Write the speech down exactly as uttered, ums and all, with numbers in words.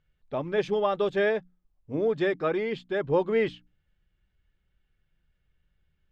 તમને શું વાંધો છે? હું જે કરીશ તે ભોગવીશ.